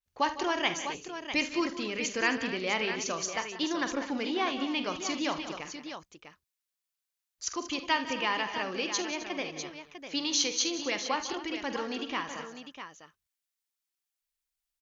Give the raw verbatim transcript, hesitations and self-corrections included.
Quattro arresti per furti in ristoranti delle aree di sosta, in una profumeria ed in negozio di ottica. Scoppiettante gara fra Oleccio e Accademia. Finisce cinque a quattro per i padroni di casa.